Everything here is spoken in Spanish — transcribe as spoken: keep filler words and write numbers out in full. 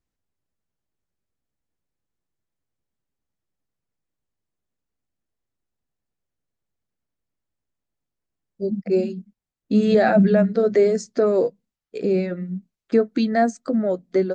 Ok. Y hablando de esto, em, ¿qué opinas como de los